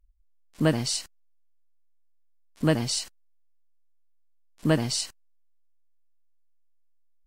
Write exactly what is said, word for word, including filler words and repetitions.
Leves. Leves. Leves.